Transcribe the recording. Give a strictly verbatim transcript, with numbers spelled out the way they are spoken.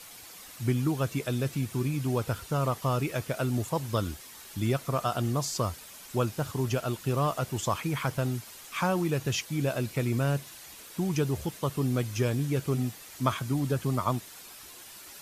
باللغة التي تريد وتختار قارئك المفضل ليقرأ النص ولتخرج القراءة صحيحة. حاول تشكيل الكلمات. توجد خطة مجانية محدودة عن